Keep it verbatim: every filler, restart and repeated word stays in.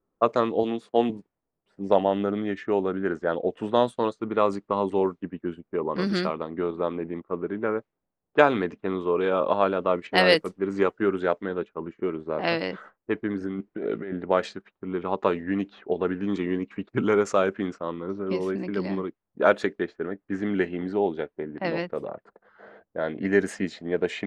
Zaten onun son zamanlarını yaşıyor olabiliriz. Yani otuzdan sonrası birazcık daha zor gibi gözüküyor Hı bana hı. dışarıdan gözlemlediğim kadarıyla ve gelmedik henüz oraya. Hâlâ daha bir şeyler Evet. yapabiliriz. Yapıyoruz, yapmaya da çalışıyoruz zaten. Evet. Hepimizin, eee, belli başlı fikirleri hatta unique olabildiğince unique fikirlere sahip insanlarız ve dolayısıyla Kesinlikle. bunları gerçekleştirmek bizim lehimize olacak belli bir Evet. noktada artık. Yani ilerisi için ya da